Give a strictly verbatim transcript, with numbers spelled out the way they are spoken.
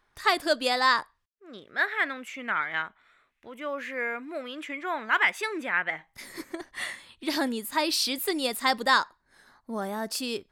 太特别了。你们还能去哪儿呀？不就是牧民群众老百姓家呗？让你猜十次你也猜不到。我要去